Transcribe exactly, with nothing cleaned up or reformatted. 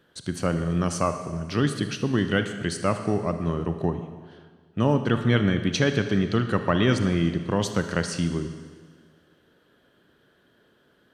специальную насадку на джойстик, чтобы играть в приставку одной рукой. Но трехмерная печать — это не только полезно или просто красиво.